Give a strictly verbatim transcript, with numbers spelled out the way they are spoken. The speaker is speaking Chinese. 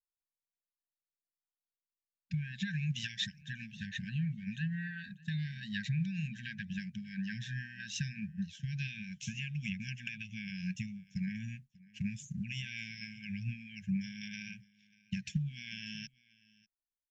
对，这种比较少，这种比较少，因为我们这边儿这个野生动物之类的比较多。你要是像你说的直接露营啊之类的话，就可能什么狐狸啊，然后什么野兔啊，